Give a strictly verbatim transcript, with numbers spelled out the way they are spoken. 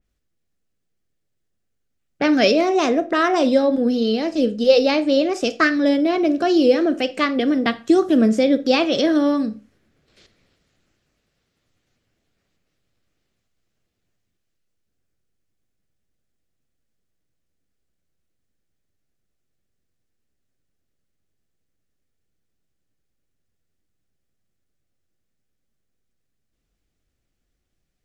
Tao nghĩ á, là lúc đó là vô mùa hè á, thì giá giá vé nó sẽ tăng lên á, nên có gì á mình phải canh để mình đặt trước thì mình sẽ được giá rẻ hơn.